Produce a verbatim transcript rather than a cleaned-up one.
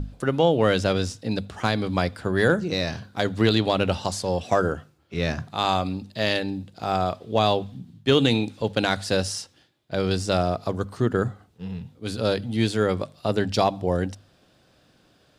Whereas I was in the prime of my career, yeah. I really wanted to hustle harder. Yeah. Um, and uh, while building Open Access, I was uh, a recruiter, mm. was a user of other job boards.